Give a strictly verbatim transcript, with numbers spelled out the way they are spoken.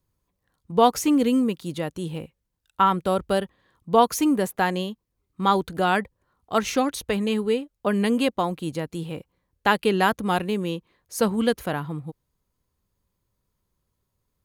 Boxing رنگ میں کی جاتی ہے، عام طور پر باکسنگ دستانے، ماؤتھ گارڈ اور شارٹس پہنے ہوئے اور ننگے پاؤں کی جاتی ہے تاکہ لات مارنے میں سہولت فراہم ہو۔